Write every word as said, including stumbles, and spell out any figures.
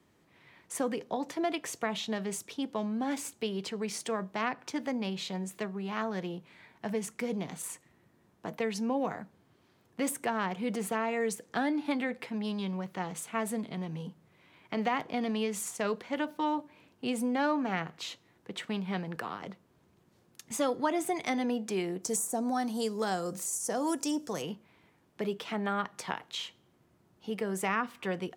So the ultimate expression of his people must be to restore back to the nations the reality of his goodness. But there's more. This God who desires unhindered communion with us has an enemy, and that enemy is so pitiful, he's no match between him and God. So what does an enemy do to someone he loathes so deeply, but he cannot touch? He goes after the